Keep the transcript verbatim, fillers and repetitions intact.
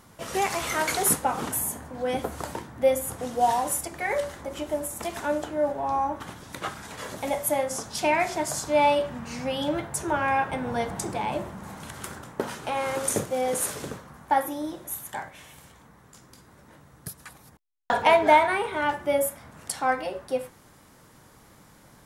Here I have this box with this wall sticker that you can stick onto your wall. And it says, cherish yesterday, dream tomorrow, and live today. And this fuzzy scarf. And then I have this Target gift